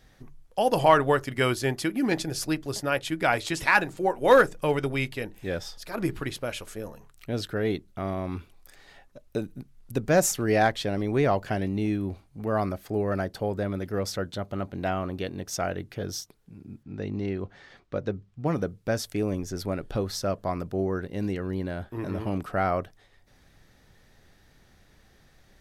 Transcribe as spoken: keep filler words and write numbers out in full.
all the hard work that goes into it. You mentioned the sleepless nights you guys just had in Fort Worth over the weekend. Yes. It's got to be a pretty special feeling. It was great. Um, the best reaction, I mean, we all kind of knew we're on the floor, and I told them, and the girls started jumping up and down and getting excited because they knew. But the one of the best feelings is when it posts up on the board in the arena mm-hmm. and the home crowd.